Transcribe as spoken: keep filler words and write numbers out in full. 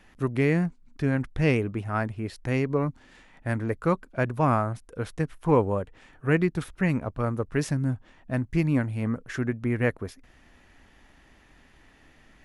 Rouget turned pale behind his table, and Lecoq advanced a step forward, ready to spring upon the prisoner and pinion him should it be requisite.